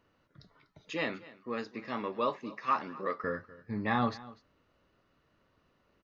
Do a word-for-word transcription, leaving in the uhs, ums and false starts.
Jim, who has become a wealthy cotton broker, who now